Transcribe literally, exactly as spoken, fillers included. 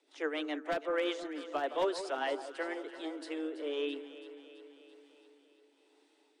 Cheering and preparations by both sides turned into a